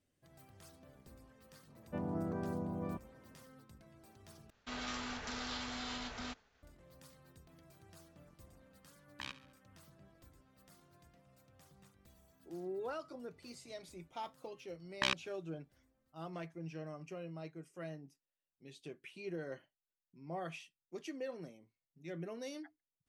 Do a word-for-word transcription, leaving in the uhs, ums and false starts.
Welcome to P C M C Pop Culture Man Children. I'm Mike Bongiorno. I'm joining my good friend, Mister Peter Marsh. What's your middle name? Your middle name?